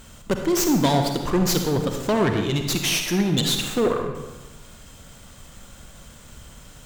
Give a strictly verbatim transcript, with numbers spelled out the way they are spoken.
But this involves the principle of authority in its extremest form.